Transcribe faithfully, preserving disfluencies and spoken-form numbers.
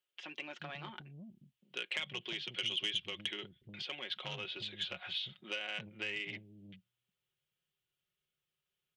something was going on. The Capitol Police officials we spoke to in some ways call this a success, that they